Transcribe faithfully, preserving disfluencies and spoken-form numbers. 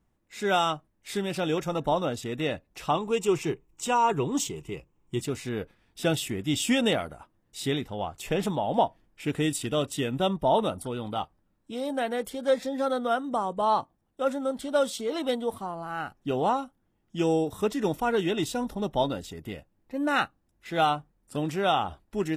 是啊，市面上流传的保暖鞋垫常规就是加绒鞋垫，也就是像雪地靴那样的，鞋里头啊全是毛毛，是可以起到简单保暖作用的。爷爷奶奶贴在身上的暖宝宝，要是能贴到鞋里边就好啦。有啊，有和这种发热原理相同的保暖鞋垫。真的？是啊，总之啊，不止